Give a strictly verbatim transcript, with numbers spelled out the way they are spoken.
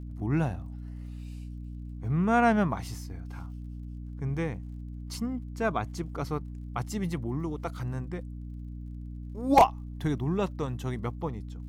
몰라요. 웬만하면 맛있어요 다. 근데 진짜 맛집 가서 맛집인지 모르고 딱 갔는데 우와! 되게 놀랐던 적이 몇 번 있죠.